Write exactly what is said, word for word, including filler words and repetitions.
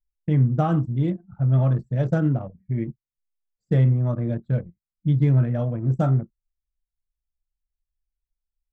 並唔單止係咪我哋捨身流血赦免我哋嘅罪，以致我哋有永生嘅